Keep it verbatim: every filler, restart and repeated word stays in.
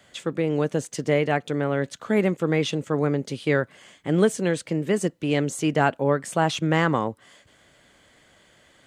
for being with us today, Doctor Miller. It's great information for women to hear, and listeners can visit bmc.org slash mammo.